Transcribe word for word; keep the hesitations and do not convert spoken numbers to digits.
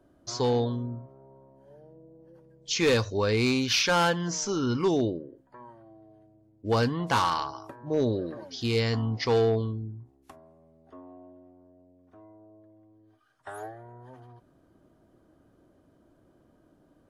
松，却回山寺路，闻打暮天钟。